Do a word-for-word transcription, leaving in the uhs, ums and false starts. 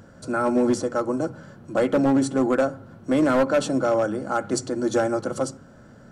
నా మూవీసే కాకుండా బయట మూవీస్లో కూడా మెయిన్ అవకాశం కావాలి, ఆర్టిస్ట్ ఎందుకు జాయిన్ అవుతారు ఫస్ట్